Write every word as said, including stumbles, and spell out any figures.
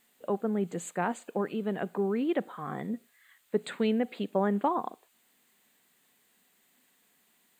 openly discussed or even agreed upon between the people involved.